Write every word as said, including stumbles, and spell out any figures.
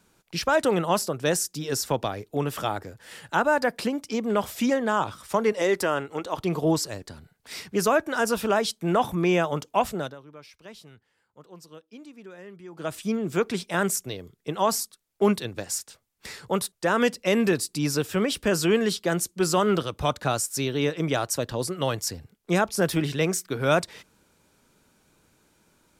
Die Spaltung in Ost und West, die ist vorbei, ohne Frage. Aber da klingt eben noch viel nach, von den Eltern und auch den Großeltern. Wir sollten also vielleicht noch mehr und offener darüber sprechen und unsere individuellen Biografien wirklich ernst nehmen, in Ost und in West. Und damit endet diese für mich persönlich ganz besondere Podcast-Serie im Jahr zweitausendneunzehn. Ihr habt es natürlich längst gehört.